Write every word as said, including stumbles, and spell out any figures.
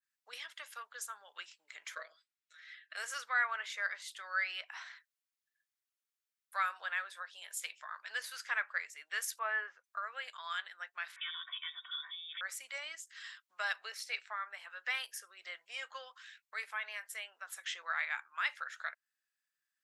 we have to focus on what we can control. And this is where I want to share a story from when I was working at State Farm. And this was kind of crazy. This was early on in like my piracy days, but with State Farm, they have a bank. So we did vehicle refinancing. That's actually where I got my first credit